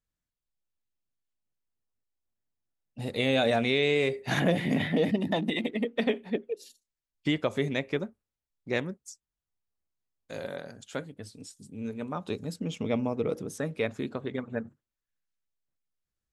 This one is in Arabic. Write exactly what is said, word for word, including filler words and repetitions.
ايه يعني ايه؟ يعني ايه؟ في كافيه هناك كده جامد. آه، مش فاكر اسم، نجمعه اسمي مش مجمعه دلوقتي، بس يعني كان في كافيه جامد هناك.